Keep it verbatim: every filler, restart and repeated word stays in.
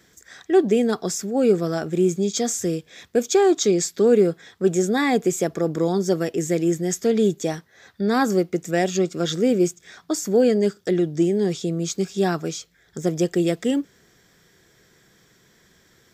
Людина освоювала в різні часи. Вивчаючи історію, ви дізнаєтеся про бронзове і залізне століття. Назви підтверджують важливість освоєних людиною хімічних явищ, завдяки яким